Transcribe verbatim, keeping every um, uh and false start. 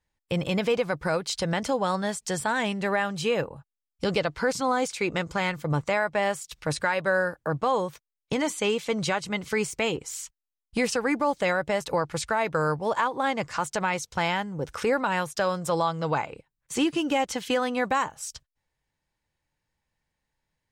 an innovative approach to mental wellness designed around you. You'll get a personalized treatment plan from a therapist, prescriber, or both in a safe and judgment-free space. Your Cerebral therapist or prescriber will outline a customized plan with clear milestones along the way, so you can get to feeling your best.